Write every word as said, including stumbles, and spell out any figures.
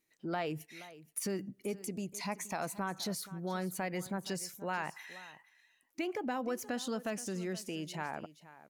life, to it to be textile. It's not just one side. It's not just flat. Think about what special effects does your stage have?